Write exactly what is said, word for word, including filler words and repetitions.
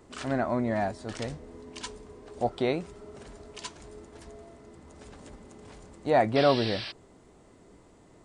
I'm gonna own your ass, okay? Okay? Yeah, get over here.